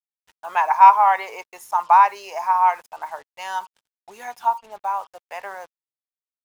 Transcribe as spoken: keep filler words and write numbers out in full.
No matter how hard it, if it's somebody, how hard it's going to hurt them. We are talking about the better of